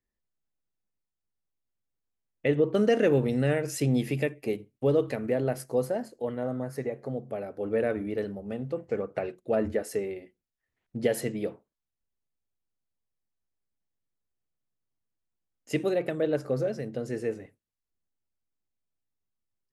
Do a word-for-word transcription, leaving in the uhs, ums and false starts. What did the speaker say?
¿El botón de rebobinar significa que puedo cambiar las cosas o nada más sería como para volver a vivir el momento, pero tal cual ya se, ya se dio? Sí podría cambiar las cosas, entonces ese.